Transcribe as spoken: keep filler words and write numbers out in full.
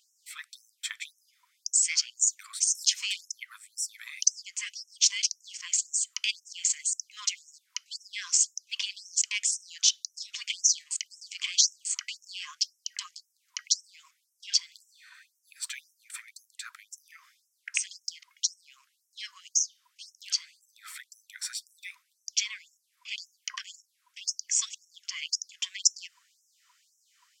Settings.